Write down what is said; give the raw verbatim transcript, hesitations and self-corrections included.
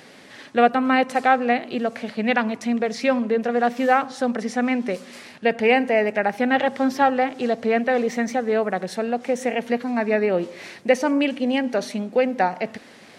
Los datos más destacables y los que generan esta inversión dentro de la ciudad son precisamente los expedientes de declaraciones responsables y los expedientes de licencias de obra, que son los que se reflejan a día de hoy. De esos mil quinientos cincuenta expedientes